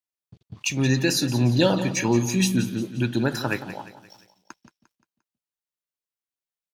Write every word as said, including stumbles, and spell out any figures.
Tu me détestes donc bien que tu refuses de, de te mettre avec moi.